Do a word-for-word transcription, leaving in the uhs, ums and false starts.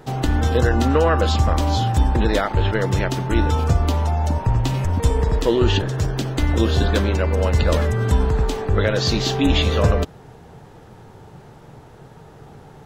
in enormous amounts into the atmosphere, and we have to breathe it. Pollution. Pollution is going to be number one killer. We're going to see species on the